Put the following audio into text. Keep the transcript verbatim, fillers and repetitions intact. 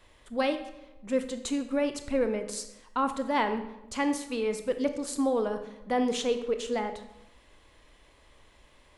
wake drifted two great pyramids, after them ten spheres but little smaller than the shape which led.